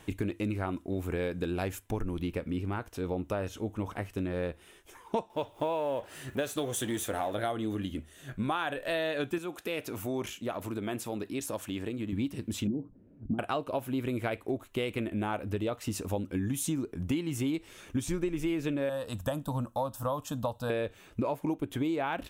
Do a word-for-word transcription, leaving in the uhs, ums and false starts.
hier kunnen ingaan over uh, de live porno die ik heb meegemaakt. Uh, want dat is ook nog echt een... Uh... Ho, ho, ho. Dat is nog een serieus verhaal, daar gaan we niet over liegen. Maar uh, het is ook tijd voor, ja, voor de mensen van de eerste aflevering. Jullie weten het misschien ook. Maar elke aflevering ga ik ook kijken naar de reacties van Lucille Delisée. Lucille Delisée is een, uh, ik denk toch een oud vrouwtje dat uh, de afgelopen twee jaar